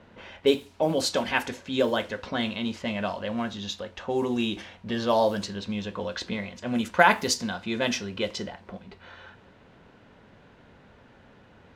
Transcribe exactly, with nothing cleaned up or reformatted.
They almost don't have to feel like they're playing anything at all. They want it to just like totally dissolve into this musical experience. And when you've practiced enough, you eventually get to that point.